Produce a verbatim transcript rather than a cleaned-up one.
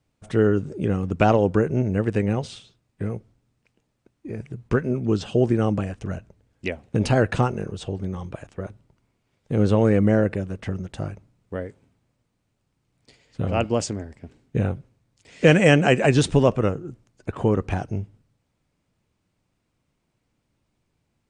after, you know, the Battle of Britain and everything else, you know, yeah, Britain was holding on by a thread. Yeah. The entire continent was holding on by a thread. It was only America that turned the tide. Right. So, God bless America. Yeah. And and I, I just pulled up a, a quote of Patton.